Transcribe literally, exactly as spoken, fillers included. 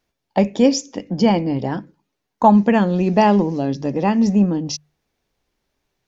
Aquest gènere comprèn libèl·lules de grans dimensions.